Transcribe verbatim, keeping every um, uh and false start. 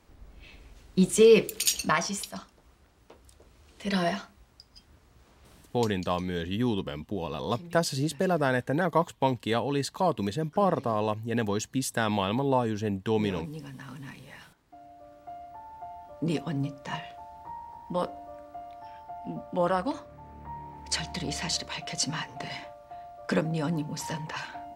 이 집 맛있어. 들어요. Pohdintaa myös YouTuben puolella. Tässä siis pelätään, että nämä kaksi pankkia olisi kaatumisen partaalla ja ne vois pistää maailmanlaajuisen dominon. 네 언니 딸. 뭐 뭐라고? 절대로 이 사실이 밝혀지면 안 돼. 그럼 네 언니 못 산다.